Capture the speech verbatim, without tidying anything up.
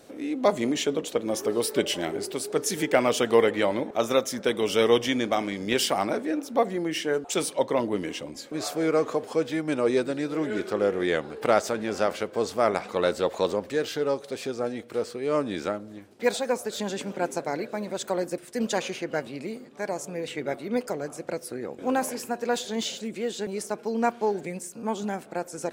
I bawimy się do czternastego stycznia. Jest to specyfika naszego regionu, a z racji tego, że rodziny mamy mieszane, więc bawimy się przez okrągły miesiąc. My swój rok obchodzimy, no jeden i drugi tolerujemy. Praca nie zawsze pozwala. Koledzy obchodzą pierwszy rok, to się za nich pracuje, oni za mnie. pierwszego stycznia żeśmy pracowali, ponieważ koledzy w tym czasie się bawili. Teraz my się bawimy, koledzy pracują. U nas jest na tyle szczęśliwie, że jest to pół na pół, więc można w pracy zarobić.